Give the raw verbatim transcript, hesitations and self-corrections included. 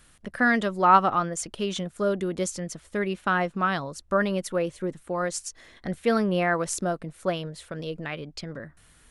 The current of lava on this occasion flowed to a distance of thirty-five miles, burning its way through the forests and filling the air with smoke and flames from the ignited timber.